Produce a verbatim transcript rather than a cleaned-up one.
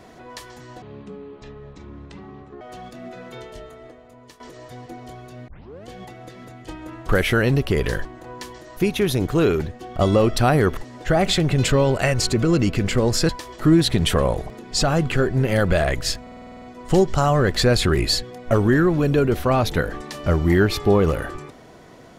Pressure indicator. Features include a low tire, traction control and stability control system, cruise control, side curtain airbags, full power accessories, a rear window defroster, a rear spoiler,